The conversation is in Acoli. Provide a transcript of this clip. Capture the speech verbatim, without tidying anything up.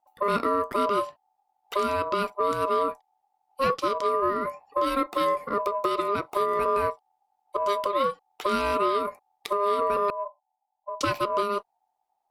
me o pedi pire dek wario atidiwo biro piny obi bedo na piny manok digri piero ariyo twi manok caka dini